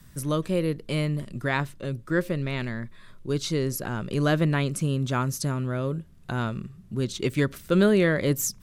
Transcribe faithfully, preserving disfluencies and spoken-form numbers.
is located in Graf- uh, Griffin Manor, which is um, eleven nineteen Johnstown Road, um, which if you're familiar, it's